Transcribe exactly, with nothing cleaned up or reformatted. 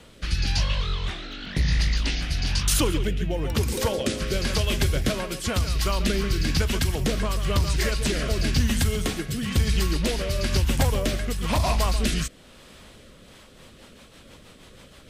So you think you are a good fella? Then fella, get the hell out of town. Cause I'm made and you're never gonna walk out drown. So get down. All your teasers and your pleases, you, you wanna, don't wanna. Ha ha, my